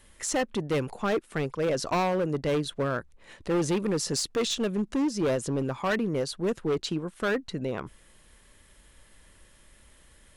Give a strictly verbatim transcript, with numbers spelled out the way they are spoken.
accepted them, quite frankly, as all in the day's work. There was even a suspicion of enthusiasm in the heartiness with which he referred to them.